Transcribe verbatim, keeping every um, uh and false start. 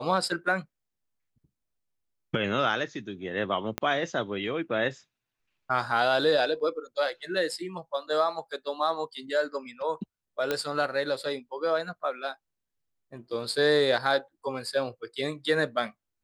Vamos a hacer el plan. Bueno, dale, si tú quieres, vamos para esa, pues yo voy para esa. Ajá, dale, dale, pues, pero entonces, ¿a quién le decimos? ¿Para dónde vamos? ¿Qué tomamos? ¿Quién lleva el dominó? ¿Cuáles son las reglas? O sea, hay un poco de vainas para hablar. Entonces, ajá, comencemos. Pues, ¿quién, quiénes van?